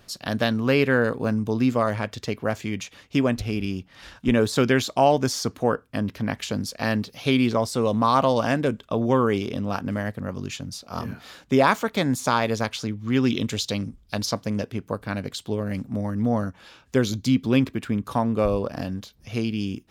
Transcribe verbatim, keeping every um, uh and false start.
And then later, when Bolivar had to take refuge, he went to Haiti. You know, so there's all this support and connections. And Haiti is also a model and a, a worry in Latin American revolutions. Um, yeah. The African side is actually really interesting and something that people are kind of exploring more and more. There's a deep link between Congo and Haiti.